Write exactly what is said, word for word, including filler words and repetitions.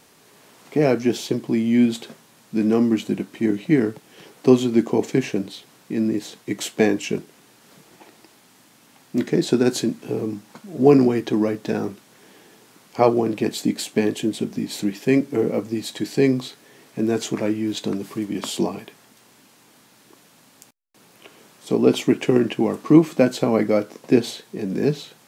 Okay, I've just simply used the numbers that appear here. Those are the coefficients in this expansion. Okay, so that's an, um, one way to write down how one gets the expansions of these three thing or of these two things, and that's what I used on the previous slide. So let's return to our proof. That's how I got this and this.